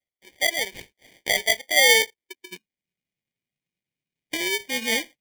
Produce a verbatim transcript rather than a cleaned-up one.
diferente. Deve ter... Uhum.